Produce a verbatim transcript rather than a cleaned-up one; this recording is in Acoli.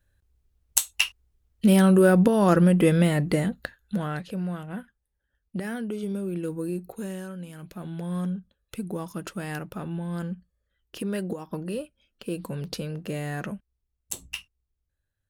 Nino dwe aboro me dwe me adek mwaka ki mwaka dano ducu me wi lobo gikwero nino pa mon pi gwoko twero pa mon ki me gwokogi ki i kom tim gero.